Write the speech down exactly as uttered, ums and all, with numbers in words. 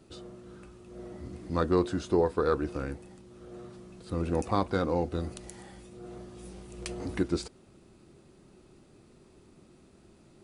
My go-to store for everything. So I'm just gonna pop that open. Get this.